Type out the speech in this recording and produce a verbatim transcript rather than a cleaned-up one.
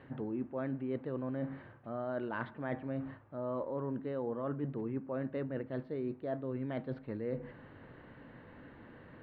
दो ही पॉइंट दिए थे उन्होंने लास्ट मैच में आ, और उनके ओवरऑल भी दो ही पॉइंट है मेरे ख्याल से, एक या दो ही मैचेस खेले।